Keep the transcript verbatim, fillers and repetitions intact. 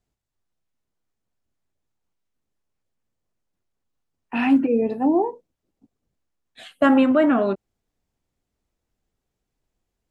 Ay, ¿de verdad? También, bueno,